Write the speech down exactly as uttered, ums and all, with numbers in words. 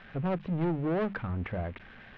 about the new war contract.